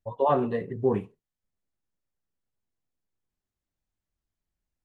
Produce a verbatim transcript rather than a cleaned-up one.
موضوع ال- البوري.